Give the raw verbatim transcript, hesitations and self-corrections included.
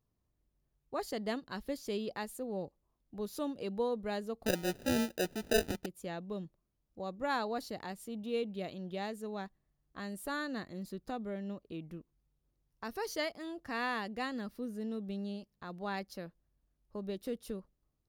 Wɔhyɛ dɛm afahyɛ yi ase wɔ bosom Ebɔw Bradze Kɔbɔkum Akufo nketiabam, wɔ bere a wɔhyɛ ase duadua nduadzewa ansa na nsutɔber no edu. Afahyɛ nkaa a Ghanafo dzi no bi nye Aboakyer, Hobetwotwo,